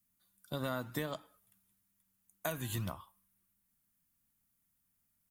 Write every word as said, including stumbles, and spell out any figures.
Ad ɛeddiɣ ad gneɣ.